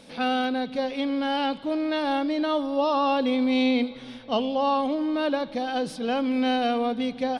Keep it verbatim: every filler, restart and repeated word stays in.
سبحانك إنا كنا من الظالمين اللهم لك أسلمنا وبك